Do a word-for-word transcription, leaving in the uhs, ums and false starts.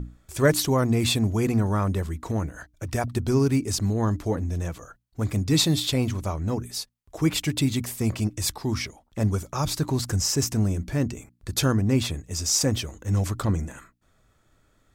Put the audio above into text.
Threats to our nation waiting around every corner. Adaptability is more important than ever. When conditions change without notice, quick strategic thinking is crucial. And with obstacles consistently impending, determination is essential in overcoming them.